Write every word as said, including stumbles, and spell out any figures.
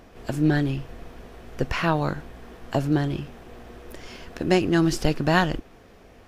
of money, the power of money. But make no mistake about it,